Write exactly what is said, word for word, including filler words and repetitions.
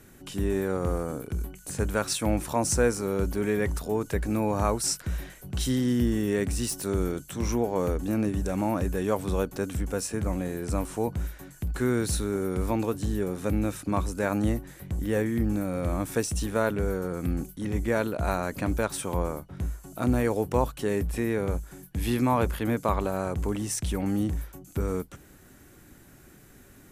qui est euh, cette version française de l'électro, techno, house, qui existe toujours euh, bien évidemment. Et d'ailleurs vous aurez peut-être vu passer dans les infos que ce vendredi vingt-neuf mars dernier, il y a eu une, un festival euh, illégal à Quimper sur euh, un aéroport qui a été euh, vivement réprimé par la police, qui ont mis euh,